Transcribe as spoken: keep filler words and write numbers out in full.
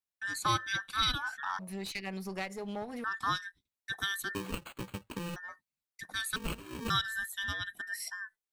Eu sou eu vou chegar nos lugares, eu morro de vontade de conhecer de conhecer lugares assim na América do Sul.